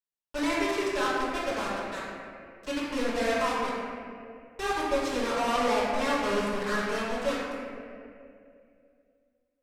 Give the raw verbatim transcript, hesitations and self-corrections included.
Whenever you stop to think about it, it will feel very awkward. Don't forget you are all like elbows and I'm